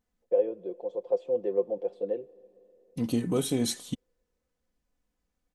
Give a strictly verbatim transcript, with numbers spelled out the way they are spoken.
période de concentration, développement personnel. Ok, bah, c'est ce qui